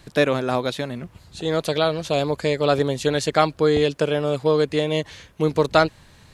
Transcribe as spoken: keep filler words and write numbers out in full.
certeros en las ocasiones, ¿no? Sí, no, está claro, ¿no? Sabemos que con las dimensiones de ese campo y el terreno de juego que tiene, muy importante.